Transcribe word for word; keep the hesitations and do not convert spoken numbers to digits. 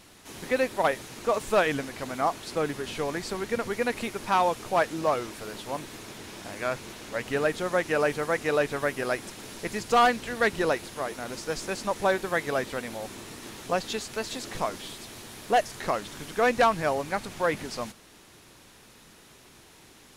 We're gonna right. We've got a thirty limit coming up, slowly but surely. So we're gonna we're gonna keep the power quite low for this one. There you go. Regulator, regulator, regulator, regulate. It is time to regulate. Right now, let's let's let's not play with the regulator anymore. Let's just let's just coast. Let's coast because we're going downhill. I'm gonna have to brake at some.